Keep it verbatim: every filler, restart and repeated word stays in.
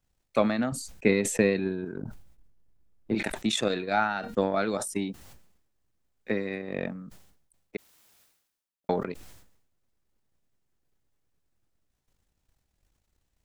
o menos, que es el, el castillo del gato, algo así. Eh, aburrí.